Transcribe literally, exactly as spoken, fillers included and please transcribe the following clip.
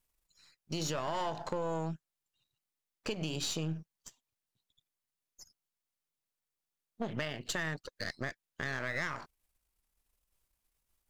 di gioco. Che dici? Eh beh, certo, eh, beh, è una ragazza.